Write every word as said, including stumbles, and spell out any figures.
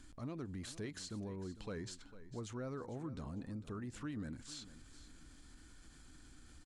Another beefsteak, similarly placed, was rather overdone in thirty-three minutes.